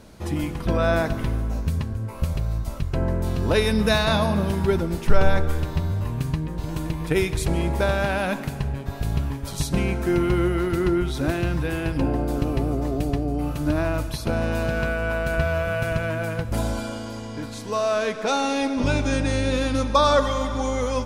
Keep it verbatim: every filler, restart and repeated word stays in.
T-clack, laying down a rhythm track, takes me back to sneakers and an old knapsack. It's like I'm living in a borrowed world.